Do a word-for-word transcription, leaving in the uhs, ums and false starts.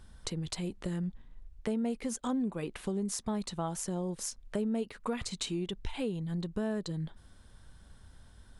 To imitate them, they make us ungrateful in spite of ourselves. They make gratitude a pain and a burden.